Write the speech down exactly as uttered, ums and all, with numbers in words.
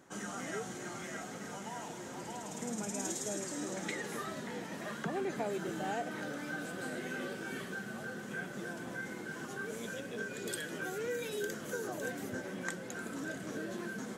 Oh my gosh, that is cool. I wonder how we did that. Really cool.